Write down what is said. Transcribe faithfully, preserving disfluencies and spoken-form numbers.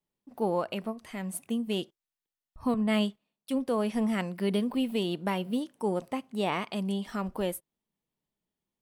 của Epoch Times tiếng Việt. Hôm nay, chúng tôi hân hạnh gửi đến quý vị bài viết của tác giả Annie Holmquist.